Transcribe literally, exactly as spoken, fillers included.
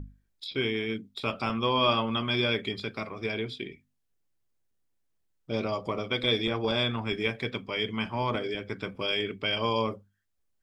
Sí, sacando a una media de quince carros diarios, sí. Pero acuérdate que hay días buenos, hay días que te puede ir mejor, hay días que te puede ir peor.